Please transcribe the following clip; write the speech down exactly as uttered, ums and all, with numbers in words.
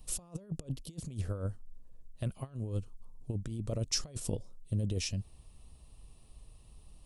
Father, but give me her, and Arnwood will be but a trifle in addition.